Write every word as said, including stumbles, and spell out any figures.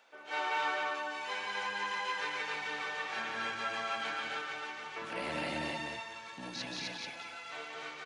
Время музыки.